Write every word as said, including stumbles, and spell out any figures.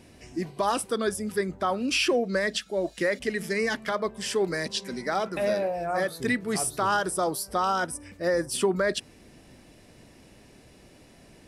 E basta nós inventar um showmatch qualquer que ele vem e acaba com o showmatch, tá ligado, é, velho? Absurdo, é Tribo absurdo. Stars, All Stars, é showmatch